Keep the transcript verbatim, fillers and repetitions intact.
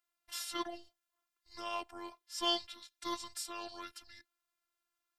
Fiddle? Nah, bro. Something just doesn't sound right to me.